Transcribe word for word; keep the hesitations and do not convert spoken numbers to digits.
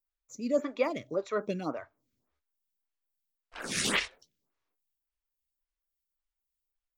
He doesn't get it. Let's rip another.